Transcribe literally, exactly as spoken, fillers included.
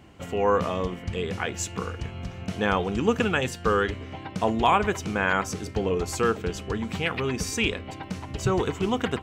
metaphor of an iceberg. Now, when you look at an iceberg, a lot of its mass is below the surface where you can't really see it. So if we look at the